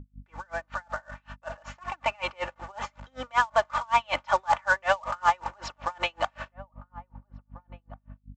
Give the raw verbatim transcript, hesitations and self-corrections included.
be ruined forever. The second thing I did was email the client to let her know I was running, know I was running